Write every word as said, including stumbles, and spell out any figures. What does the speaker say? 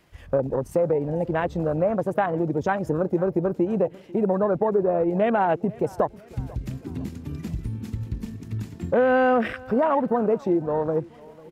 od sebe i na neki način da nema sastajanja ljudi, Pješčanik se vrti, vrti, vrti, ide, idemo u nove pobjede i nema tipke stop. E, ja uvijek volim reći, ovaj,